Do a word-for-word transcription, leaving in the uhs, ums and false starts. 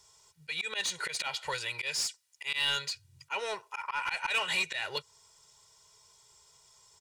but you mentioned Kristaps Porzingis, and I won't. I, I don't hate that. Look.